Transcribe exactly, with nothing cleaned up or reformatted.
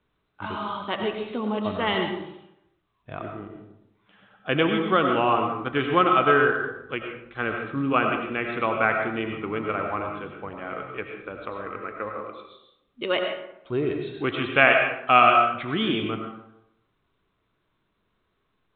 Oh, that makes so much sense. Yeah. Mm-hmm. I know we've run long, but there's one other like kind of through line that connects it all back to the name of the wind that I wanted to point out, if that's all right with my co-hosts. Do it. Please. Which is that uh, Dream